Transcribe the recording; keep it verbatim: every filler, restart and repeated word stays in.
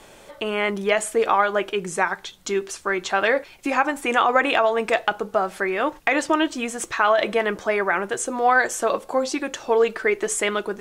And yes, they are like exact dupes for each other. If you haven't seen it already, I will link it up above for you. I just wanted to use this palette again and play around with it some more. So of course you could totally create the same look with